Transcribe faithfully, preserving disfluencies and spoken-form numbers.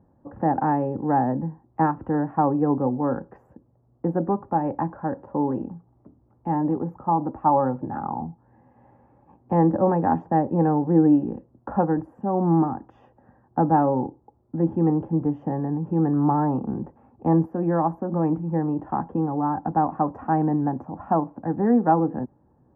that I read after How Yoga Works is a book by Eckhart Tolle, and it was called The Power of Now. And oh my gosh, that, you know, really covered so much about the human condition and the human mind. And so you're also going to hear me talking a lot about how time and mental health are very relevant.